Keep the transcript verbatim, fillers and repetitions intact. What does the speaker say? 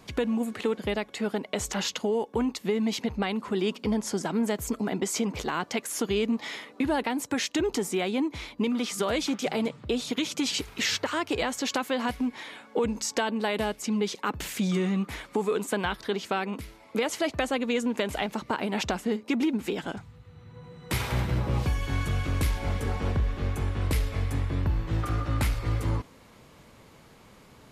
Ich bin Moviepilot-Redakteurin Esther Stroh und will mich mit meinen KollegInnen zusammensetzen, um ein bisschen Klartext zu reden über ganz bestimmte Serien, nämlich solche, die eine echt richtig starke erste Staffel hatten und dann leider ziemlich abfielen, wo wir uns dann nachträglich fragen, wäre es vielleicht besser gewesen, wenn es einfach bei einer Staffel geblieben wäre.